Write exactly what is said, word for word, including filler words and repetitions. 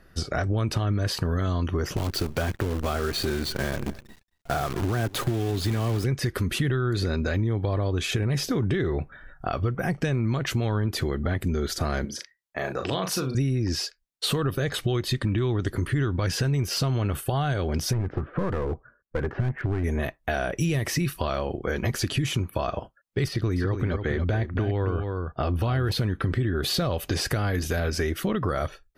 At one time messing around with lots of backdoor viruses and um, rat tools. You know, I was into computers and I knew about all this shit, and I still do. Uh, but back then, much more into it back in those times. And lots of these sort of exploits you can do over the computer by sending someone a file and saying it's a photo, but it's actually an uh, E X E file, an execution file. Basically, you're opening up a backdoor uh, virus on your computer yourself, disguised as a photograph.